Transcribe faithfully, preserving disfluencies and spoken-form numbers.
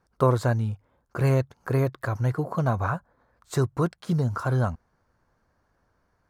दरजानि grade grade गाबनायखौ खोनाबा जोबोद गिनो ओंखारो आं।